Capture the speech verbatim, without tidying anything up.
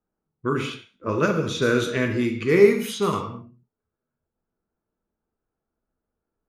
Verse eleven says, and he gave some